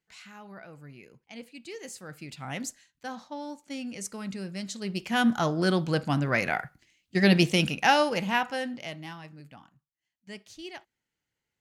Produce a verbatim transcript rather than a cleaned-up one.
power over you. And if you do this for a few times, the whole thing is going to eventually become a little blip on the radar. You're going to be thinking, oh, it happened, and now I've moved on. The key to